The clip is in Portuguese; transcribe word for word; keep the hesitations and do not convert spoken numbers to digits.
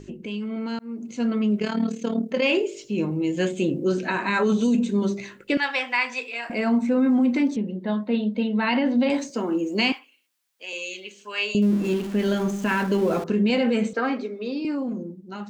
Tem uma, se eu não me engano, são três filmes, assim, os, a- a- os últimos, porque na verdade é, é um filme muito antigo, então tem, tem várias versões, né? É, Ele foi, ele foi lançado, a primeira versão é de mil novecentos